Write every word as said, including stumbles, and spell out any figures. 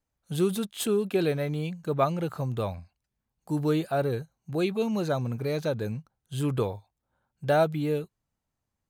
jujutsu गेलेनायनि गोबां रोखोम दं, गुबै आरो बयबो मोजां मोनग्राया जादों जुद', दा बियो